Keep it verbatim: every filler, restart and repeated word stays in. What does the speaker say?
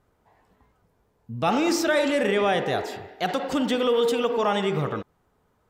বানু ইসরাইলের রেওয়ায়েতে আছে, এতক্ষণ যেগুলো বলছে এগুলো কোরআনেরই ঘটনা।